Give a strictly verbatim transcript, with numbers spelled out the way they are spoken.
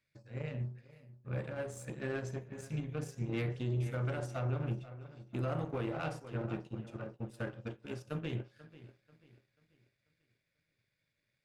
É, é, é sempre esse nível assim. E aqui a gente foi abraçado realmente. E lá no Goiás, que é onde aqui a gente vai com certa frequência também.